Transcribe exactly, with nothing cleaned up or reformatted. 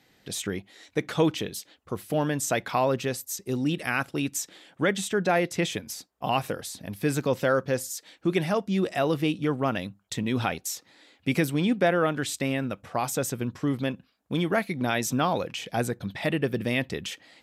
industry, the coaches, performance psychologists, elite athletes, registered dietitians, authors, and physical therapists who can help you elevate your running to new heights. Because when you better understand the process of improvement, when you recognize knowledge as a competitive advantage,